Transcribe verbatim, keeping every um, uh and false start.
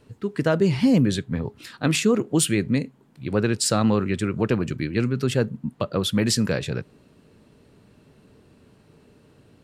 तो किताबें हैं म्यूज़िक में हो, आई एम श्योर उस वेद में वदर इट्स साम और यजुर्वेद वट एवर जो भी यजुर्वेद तो शायद उस मेडिसिन का है शायद